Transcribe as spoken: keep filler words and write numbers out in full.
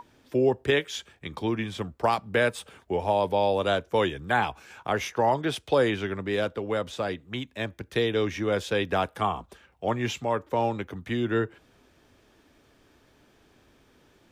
four picks, including some prop bets. We'll have all of that for you. Now, our strongest plays are going to be at the website, meat and potatoes U S A dot com. On your smartphone, the computer,